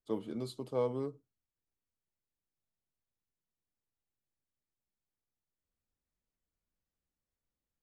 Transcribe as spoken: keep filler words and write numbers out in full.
glaube ich, indiskutabel.